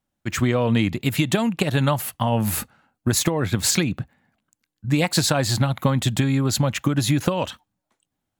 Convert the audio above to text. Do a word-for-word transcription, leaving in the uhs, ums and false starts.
which we all need, if you don't get enough of restorative sleep, the exercise is not going to do you as much good as you thought.